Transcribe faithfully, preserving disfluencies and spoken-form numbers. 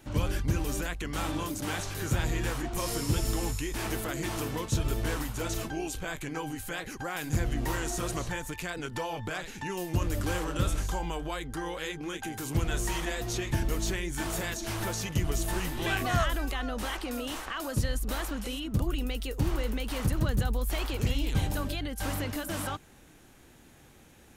But Nilazak and my lungs match, cause I hit every puff and lip gon' get if I hit the roach of the berry dust. Wolves packing Ovi-Fac, riding heavy wearing sus. My panther cat and a doll back, you don't want to glare at us. Call my white girl Abe Lincoln, cause when I see that chick, no chains attached, cause she give us free black. Nah, I don't got no black in me, I was just blessed with the booty, make it ooh it, make it do a double take it me. Damn. Don't get it twisted, cause it's all